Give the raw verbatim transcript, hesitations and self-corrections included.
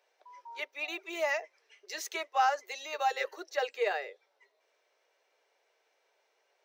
ये पीडीपी है जिसके पास दिल्ली वाले खुद चल के आए।